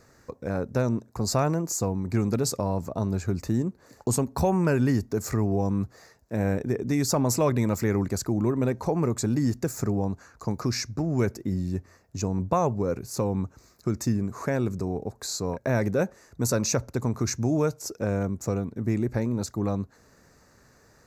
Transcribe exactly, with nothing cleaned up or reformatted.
Den koncernen som grundades av Anders Hultin och som kommer lite från, det är ju sammanslagningen av flera olika skolor, men det kommer också lite från konkursboet i John Bauer som Hultin själv då också ägde, men sen köpte konkursboet för en billig peng när skolan